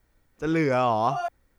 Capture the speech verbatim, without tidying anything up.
จะเหลือหรอ